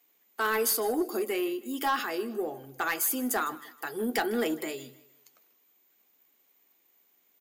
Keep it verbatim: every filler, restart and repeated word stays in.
大嫂佢哋依家喺黃大仙站等緊你哋。